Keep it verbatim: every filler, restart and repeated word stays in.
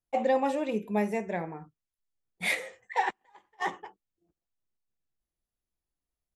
É drama jurídico, mas é drama.